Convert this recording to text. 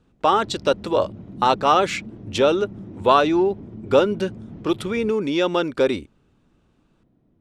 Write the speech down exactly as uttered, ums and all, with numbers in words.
પાંચ તત્વ આકાશ, જલ, વાયુ, ગંધ, પૃથ્વીનું નિયમન કરી